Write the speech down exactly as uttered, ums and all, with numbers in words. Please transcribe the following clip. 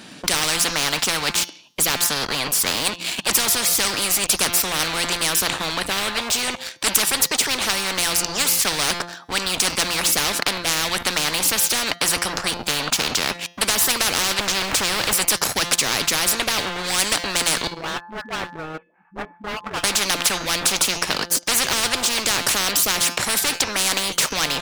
dollars a manicure, which is absolutely insane. It's also so easy to get salon-worthy nails at home with Olive and June. The difference between how your nails used to look when you did them yourself and now with the Mani system is a complete game changer. The best thing about Olive and June too is it's a quick dry. It dries in about one minute. Origin up to one to two coats. Visit olive and june dot com slash perfect mani twenty